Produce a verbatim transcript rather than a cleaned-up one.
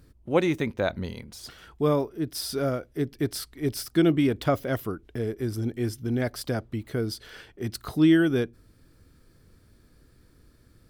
What do you think that means? Well, it's uh, it, it's it's going to be a tough effort uh, is the, is the next step, because it's clear that